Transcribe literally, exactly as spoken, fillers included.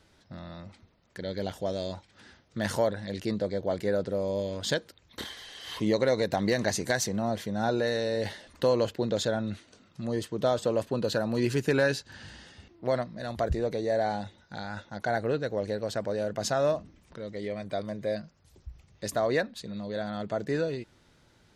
Uh, creo que le ha jugado mejor el quinto que cualquier otro set. Y yo creo que también casi casi, ¿no? Al final eh, todos los puntos eran muy disputados, todos los puntos eran muy difíciles. Bueno, era un partido que ya era a, a cara cruz, de cualquier cosa podía haber pasado. Creo que yo mentalmente he estado bien, si no, no hubiera ganado el partido. Y